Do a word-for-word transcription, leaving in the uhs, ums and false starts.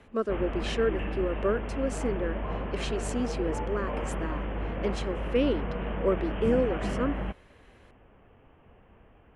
Mother will be sure that you are burnt to a cinder if she sees you as black as that, and she'll faint or be ill or something.